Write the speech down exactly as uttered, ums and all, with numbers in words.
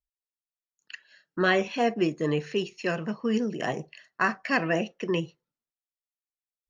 Mae hefyd yn effeithio ar fy hwyliau ac ar fy egni.